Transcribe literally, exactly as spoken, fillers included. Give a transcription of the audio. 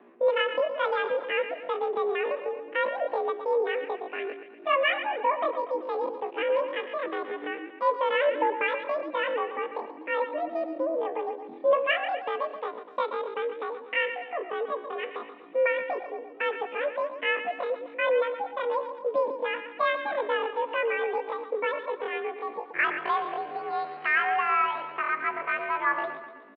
निवासी कल्याणी आसिफ रविंद्र नाम की अरविंद के लकी नाम से दुकान सोमवार को दो बजे की करीब दुकान में अकेला बैठा था। इस दौरान दो बाइक से चार लोग पहुंचे और इसमें से तीन लोगों ने दुकान में प्रवेश कर शटर बंद कर आसिफ को बंधक बनाकर मारपीट की और दुकान से आभूषण और नकदी समेत बीस लाख तिरासी हजार रुपए का माल लेकर वहीं से फरार हो गए थे। आज प्रेस ब्रीफिंग एक साल इस तरह का दुकान में रॉबरी